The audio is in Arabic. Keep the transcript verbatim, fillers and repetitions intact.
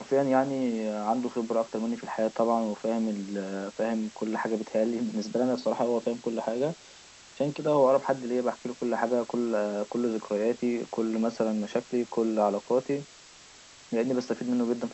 حرفيا يعني عنده خبرة أكتر مني في الحياة طبعا، وفاهم ال- فاهم كل حاجة بتهيألي بالنسبة لنا الصراحة، هو فاهم كل حاجة. عشان كده هو أقرب حد ليا، بحكي له كل حاجة، كل كل ذكرياتي، كل مثلا مشاكلي، كل علاقاتي، لأني بستفيد منه جدا.